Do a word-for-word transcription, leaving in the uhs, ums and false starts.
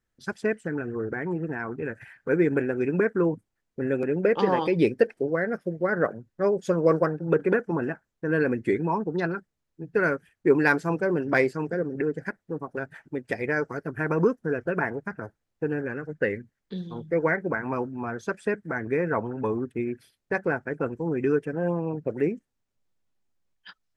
sắp xếp xem là người bán như thế nào, chứ là bởi vì mình là người đứng bếp luôn, mình là người đứng bếp, chứ là cái Ờ. diện tích của quán nó không quá rộng, nó xoay quanh quanh bên cái bếp của mình á, cho nên là mình chuyển món cũng nhanh lắm. Tức là ví dụ mình làm xong cái mình bày xong cái là mình đưa cho khách, hoặc là mình chạy ra khoảng tầm hai ba bước thôi là tới bàn của khách rồi, cho nên là nó cũng tiện. Ừ. Còn cái quán của bạn mà mà sắp xếp bàn ghế rộng bự thì chắc là phải cần có người đưa cho nó hợp lý.